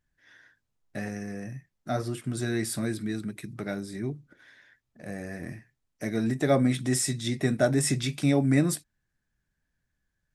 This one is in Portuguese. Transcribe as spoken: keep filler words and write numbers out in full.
É, nas últimas eleições mesmo aqui do Brasil, é, era literalmente decidir, tentar decidir quem é o menos